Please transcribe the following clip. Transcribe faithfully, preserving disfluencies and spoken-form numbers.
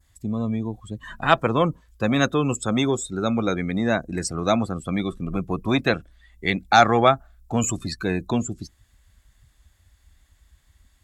estimado amigo José. Ah, perdón, también a todos nuestros amigos les damos la bienvenida y les saludamos a nuestros amigos que nos ven por Twitter en arroba con su, con su